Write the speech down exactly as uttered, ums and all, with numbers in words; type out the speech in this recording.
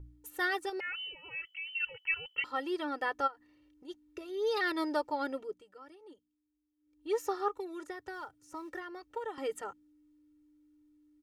साँझमा हलिरहँदा त निकै आनन्दको अनुभूति गरेँ नि। यो सहरको ऊर्जा त सङ्क्रामक पो रहेछ।